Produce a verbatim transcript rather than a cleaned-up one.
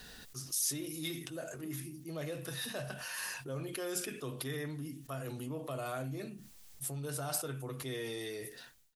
Sí, y la- y- imagínate, la única vez que toqué en, vi- pa- en vivo para alguien fue un desastre porque